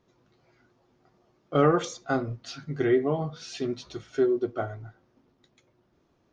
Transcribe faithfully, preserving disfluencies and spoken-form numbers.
Earth and gravel seemed to fill the pan.